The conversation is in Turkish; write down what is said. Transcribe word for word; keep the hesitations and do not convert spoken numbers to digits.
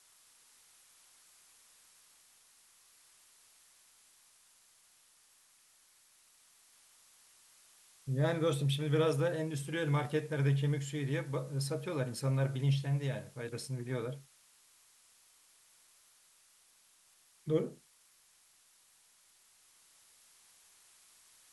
Yani dostum şimdi biraz da endüstriyel marketlerde kemik suyu diye ba- satıyorlar. İnsanlar bilinçlendi yani faydasını biliyorlar. Doğru.